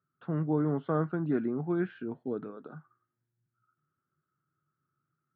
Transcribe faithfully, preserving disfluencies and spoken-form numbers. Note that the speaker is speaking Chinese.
通过用酸分解磷灰时获得的。